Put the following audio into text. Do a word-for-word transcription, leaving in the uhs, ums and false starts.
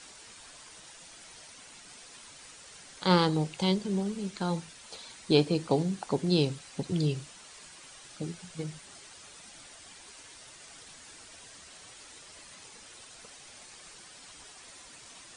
À, một tháng tới bốn ngày công. Vậy thì cũng cũng nhiều, cũng nhiều. Cũng nhiều.